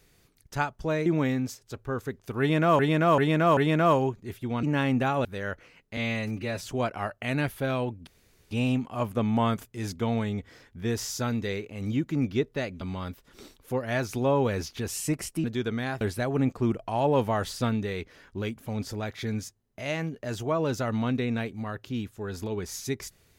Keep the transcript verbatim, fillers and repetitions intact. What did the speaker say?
Top play wins. It's a perfect three and oh, three and oh, three and oh, three and oh if you want nine dollars there. And guess what? Our N F L game of the month is going this Sunday, and you can get that the month for as low as just sixty dollars. To do the math, that would include all of our Sunday late phone selections and as well as our Monday night marquee for as low as sixty dollars.